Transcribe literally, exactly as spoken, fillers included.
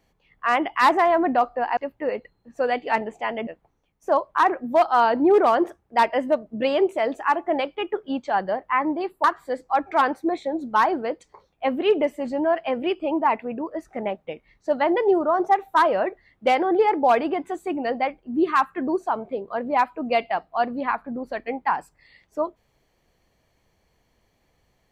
And as I am a doctor, I have to it so that you understand it. So our uh, neurons, that is the brain cells, are connected to each other, and they form or transmissions by which every decision or everything that we do is connected. So when the neurons are fired, then only our body gets a signal that we have to do something, or we have to get up, or we have to do certain tasks. So